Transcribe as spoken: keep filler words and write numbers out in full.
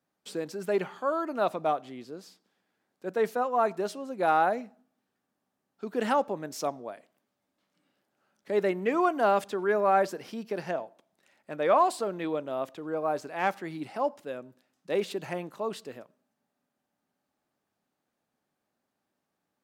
senses, they'd heard enough about Jesus that they felt like this was a guy who could help them in some way. Okay, they knew enough to realize that he could help. And they also knew enough to realize that after he'd helped them, they should hang close to him.